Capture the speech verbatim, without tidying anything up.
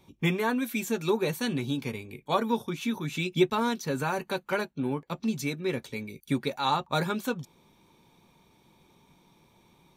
निन्यानवे फीसद लोग ऐसा नहीं करेंगे और वो खुशी खुशी ये पांच हजार का कड़क नोट अपनी जेब में रख लेंगे, क्योंकि आप और हम सब